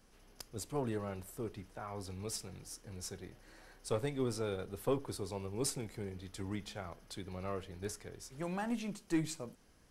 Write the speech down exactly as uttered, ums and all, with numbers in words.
there's probably around thirty thousand Muslims in the city. So I think it was a, the focus was on the Muslim community to reach out to the minority in this case. You're managing to do something